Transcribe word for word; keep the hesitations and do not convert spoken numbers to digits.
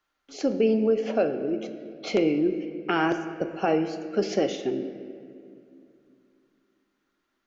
also been referred to as the post position.